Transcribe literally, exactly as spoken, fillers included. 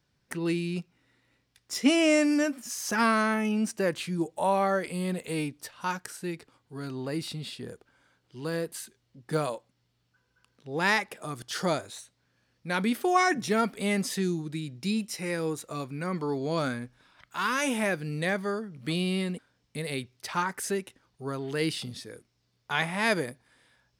ten signs that you are in a toxic relationship. Let's go. Lack of trust. Now, before I jump into the details of number one, I have never been in a toxic relationship. I haven't.